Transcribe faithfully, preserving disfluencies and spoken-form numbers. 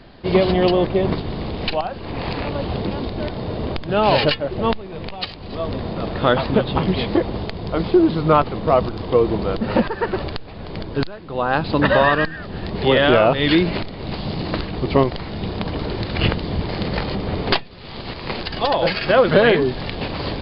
You get when you're a little kid? What? Like a hamster? No. It smells like the plastic welding stuff. Car smell. I'm sure, I'm sure this is not the proper disposal method. Is that glass on the bottom? Yeah, yeah, maybe. What's wrong? Oh, that was hey.